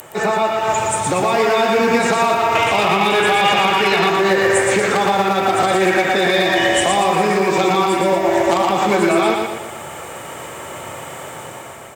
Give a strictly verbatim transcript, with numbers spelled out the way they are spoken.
दवाई राज के साथ और हमारे पास आके यहाँ पे फिरका वाराना तकारीर करते हैं और हिंदू मुसलमान को आपस में लड़ा